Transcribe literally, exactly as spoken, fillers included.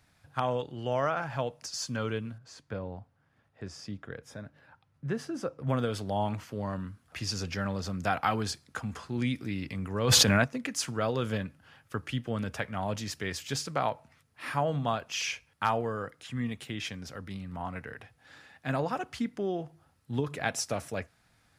how Laura helped Snowden spill his secrets. And this is one of those long-form pieces of journalism that I was completely engrossed in. And I think it's relevant for people in the technology space just about how much our communications are being monitored. And a lot of people look at stuff like